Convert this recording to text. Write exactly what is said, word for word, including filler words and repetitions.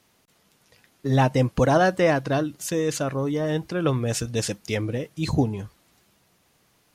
La temporada teatral se desarrolla entre los meses de septiembre y junio.